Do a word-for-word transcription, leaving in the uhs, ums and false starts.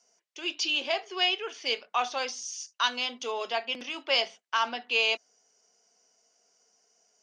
Dwyt ti heb ddweud wrthyf os oes angen dod ag unrhyw beth am y gêm?